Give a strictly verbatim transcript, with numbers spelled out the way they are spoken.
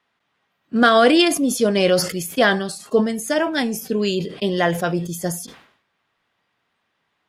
Maoríes misioneros cristianos comenzaron a instruir en la alfabetización.